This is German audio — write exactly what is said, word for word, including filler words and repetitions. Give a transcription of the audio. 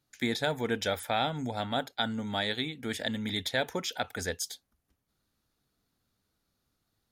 Später wurde Dschafar Muhammad an-Numairi durch einen Militärputsch abgesetzt.